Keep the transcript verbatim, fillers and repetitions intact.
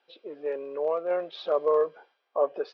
is in northern suburb of the